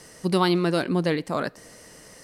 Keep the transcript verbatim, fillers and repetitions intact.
budowaniem modeli teoretycznych.